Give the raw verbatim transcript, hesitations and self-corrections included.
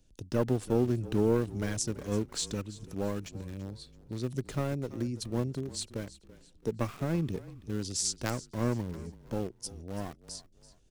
The double folding door of massive oak studded with large nails was of the kind that leads one to expect that behind it there is a stout armory of bolts and locks.